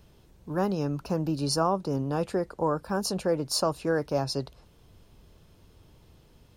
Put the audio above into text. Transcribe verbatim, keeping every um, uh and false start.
Rhenium can be dissolved in nitric or concentrated sulfuric acid.